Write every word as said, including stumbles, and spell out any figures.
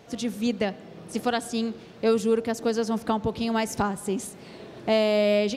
de vida. Se for assim, eu juro que as coisas vão ficar um pouquinho mais fáceis. É,